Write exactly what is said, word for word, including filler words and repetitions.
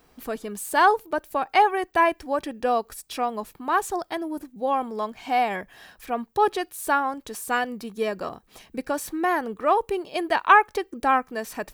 for himself, but for every tight-water dog, strong of muscle and with warm long hair, from Puget Sound to San Diego, because man, groping in the Arctic darkness, had